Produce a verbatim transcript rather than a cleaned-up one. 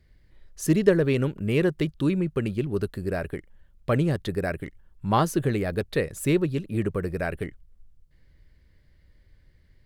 சிறிதளவேனும் நேரத்தைத் தூய்மைப் பணியில் ஒதுக்குகிறார்கள், பணியாற்றுகிறார்கள், மாசுகளை அகற்ற சேவையில் ஈடுபடுகிறார்கள்.